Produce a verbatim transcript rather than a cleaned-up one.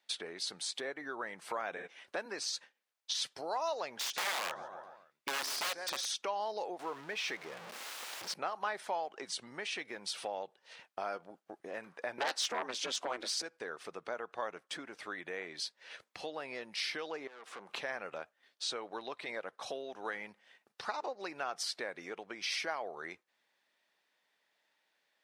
some steadier rain Friday. Then this sprawling storm is set to stall over Michigan. It's not my fault. It's Michigan's fault. Uh, and, and that storm is just going to sit there for the better part of two to three days, pulling in chilly air from Canada. So we're looking at a cold rain, probably not steady. It'll be showery.